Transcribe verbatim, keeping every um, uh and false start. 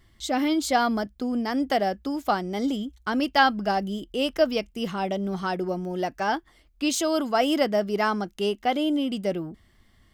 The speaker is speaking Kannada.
ಶಹೆನ್‌ಷಾ ಮತ್ತು ನಂತರ ತೂಫಾನ್‌ನಲ್ಲಿ ಅಮಿತಾಭ್‌ಗಾಗಿ ಏಕವ್ಯಕ್ತಿ ಹಾಡನ್ನು ಹಾಡುವ ಮೂಲಕ ಕಿಶೋರ್ ವೈರದ ವಿರಾಮಕ್ಕೆ ಕರೆ ನೀಡಿದರು.